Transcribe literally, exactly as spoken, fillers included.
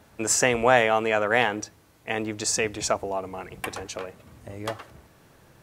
in the same way on the other end, and you've just saved yourself a lot of money, potentially. There you go.